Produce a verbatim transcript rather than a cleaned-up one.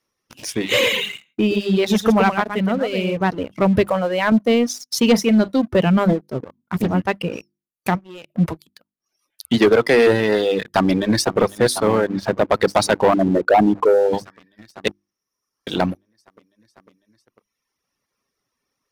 Sí. Y eso es como la parte, ¿no? De, vale, rompe con lo de antes, sigue siendo tú, pero no del todo. Hace falta que cambie un poquito. Y yo creo que también en ese proceso, en esa etapa que pasa con el mecánico, la